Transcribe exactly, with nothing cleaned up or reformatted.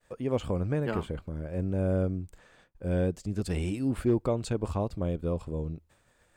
Je was gewoon het manager, ja. zeg maar. En um, uh, het is niet dat we heel veel kansen hebben gehad, maar je hebt wel gewoon